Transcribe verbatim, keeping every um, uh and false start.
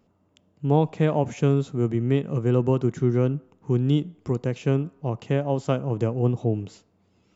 more care options will be made available to children who need protection or care outside of their own homes